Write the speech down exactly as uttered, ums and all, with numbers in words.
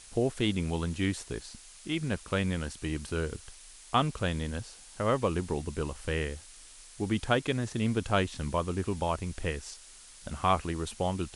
Poor feeding will induce this, even if cleanliness be observed. Uncleanliness, however liberal the bill of fare, will be taken as an invitation by the little biting pests and heartily responded